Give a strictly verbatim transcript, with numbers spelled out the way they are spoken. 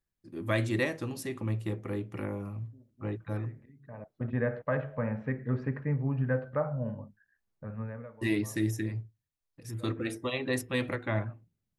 Vai direto? Eu não sei como é que é para ir para para Itália. Peguei, cara, foi direto para Espanha. Sei- Eu sei que tem voo direto para Roma. Eu não lembro agora o Sei, sei, nome sei. Vocês foram para exatamente. Espanha e da Espanha para cá.